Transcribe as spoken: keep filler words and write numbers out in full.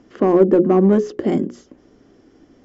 for the bomber's plans.